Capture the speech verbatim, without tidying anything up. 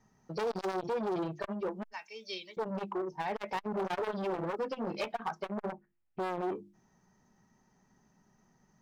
cái gì cái gì công dụng là cái gì, nói chung đi cụ thể ra cái mua bao nhiêu đối với cái người ép đó họ sẽ mua. Thì